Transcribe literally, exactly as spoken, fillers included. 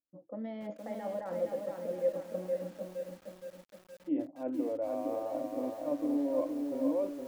Come stai lavorando per costruire questo momento? Sì, allora sono stato coinvolto